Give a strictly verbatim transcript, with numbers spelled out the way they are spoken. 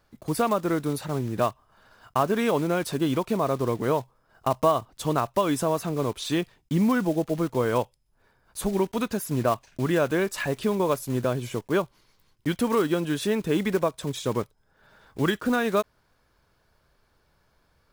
고삼 아들을 둔 사람입니다. 아들이 어느 날 제게 이렇게 말하더라고요. 아빠, 전 아빠 의사와 상관없이 인물 보고 뽑을 거예요. 속으로 뿌듯했습니다. 우리 아들 잘 키운 것 같습니다 해주셨고요. 유튜브로 의견 주신 데이비드 박 청취자분. 우리 큰아이가